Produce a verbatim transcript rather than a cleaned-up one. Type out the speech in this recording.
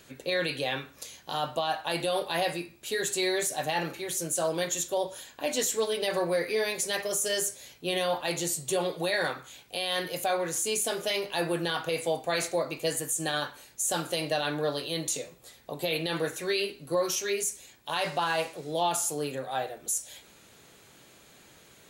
repaired again. Uh, but I don't, I have pierced ears. I've had them pierced since elementary school. I just really never wear earrings, necklaces. You know, I just don't wear them. And if I were to see something, I would not pay full price for it because it's not something that I'm really into. Okay, number three, groceries. I buy loss leader items.